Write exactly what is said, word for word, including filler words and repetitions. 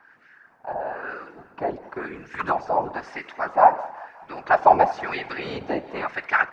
Euh, quelques, une vue d'ensemble de ces trois axes. Donc la formation hybride était en fait caractérisée